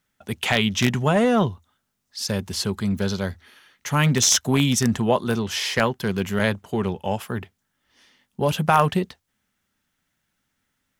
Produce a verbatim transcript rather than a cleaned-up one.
"The caged whale," said the soaking visitor, trying to squeeze into what little shelter the dread portal offered. "What about it?"